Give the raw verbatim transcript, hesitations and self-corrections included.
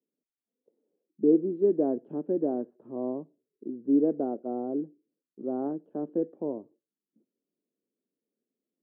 به ویژه در کف دستها، زیر بغل و کف پا.